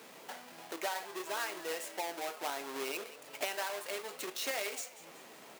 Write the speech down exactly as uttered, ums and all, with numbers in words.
the guy who designed this foam or flying ring, and I was able to chase